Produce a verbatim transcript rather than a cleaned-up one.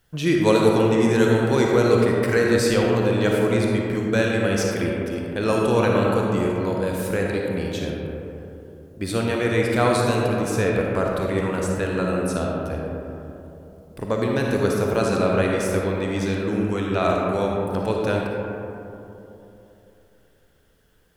Oggi volevo condividere con voi quello che credo sia uno degli aforismi più belli mai scritti, e l'autore, manco a dirlo, è Friedrich Nietzsche. Bisogna avere il caos dentro di sé per partorire una stella danzante. Probabilmente questa frase l'avrai vista condivisa in lungo e in largo, a volte anche